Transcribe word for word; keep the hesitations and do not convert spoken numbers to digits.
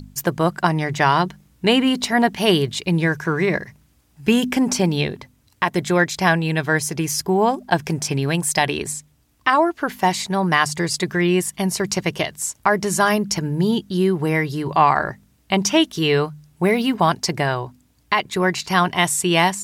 the book on your job, maybe turn a page in your career. Be continued at the Georgetown University School of Continuing Studies. Our professional master's degrees and certificates are designed to meet you where you are and take you where you want to go. At Georgetown S C S,